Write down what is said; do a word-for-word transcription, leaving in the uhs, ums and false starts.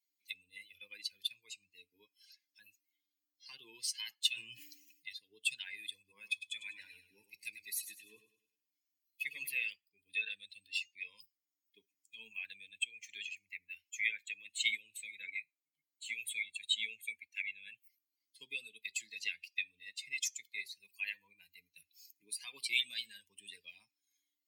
때문에 여러 가지 자료 참고하시면 되고 한 하루 사천에서 오천 아이유 정도가 적정한 양이고 비타민 디쓰리도 피 검사해갖고 모자라면 더 드시고요. 또 너무 많으면 조금 줄여주시면 됩니다. 주의할 점은 지용성이라게 지용성이 있죠. 지용성 비타민은 소변으로 배출되지 않기 때문에 체내에 축적되어 있어서 과량 먹으면 안 됩니다. 그리고 사고 제일 많이 나는 보조제가